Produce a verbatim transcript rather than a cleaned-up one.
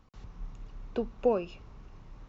тупой